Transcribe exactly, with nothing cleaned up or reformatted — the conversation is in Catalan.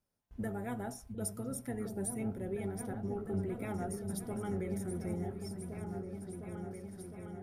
De vegades, les coses que des de sempre havien estat molt complicades es tornen ben senzilles.